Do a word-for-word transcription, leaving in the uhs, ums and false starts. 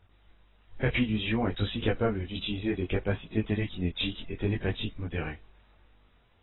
Papillusion est aussi capable d'utiliser des capacités télékinétiques et télépathiques modérées.